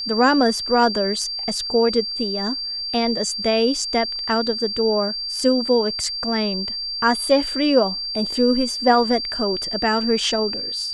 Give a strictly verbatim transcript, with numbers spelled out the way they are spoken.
The Ramos brothers escorted Thea, and as they stepped out of the door, Silvo exclaimed, "Hace frío," and threw his velvet coat about her shoulders.